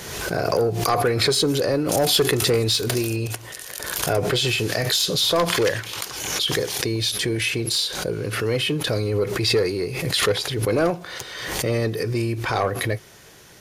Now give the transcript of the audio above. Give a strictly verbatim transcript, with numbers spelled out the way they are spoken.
uh, operating systems, and also contains the uh, Precision X software. So get these two sheets of information telling you about P C I E Express three point oh and the power connect.